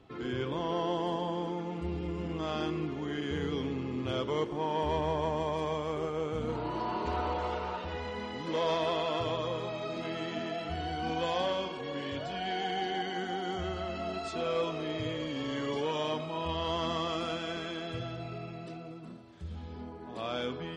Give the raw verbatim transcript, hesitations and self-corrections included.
Belong and we'll never part. Love me, love me, dear. Tell me you are mine. I'll be